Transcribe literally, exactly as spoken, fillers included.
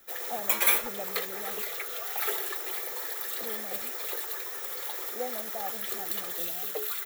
อ่านหนังสือพิมพ์แบบนี้หรือยังดูไหมเรื่องนั้นกลายเป็นข่าวใหญ่ไปแล้ว